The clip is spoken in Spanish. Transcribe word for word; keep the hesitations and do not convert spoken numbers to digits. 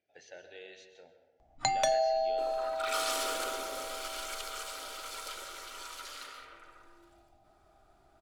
A pesar de esto, Lara siguió tranquila.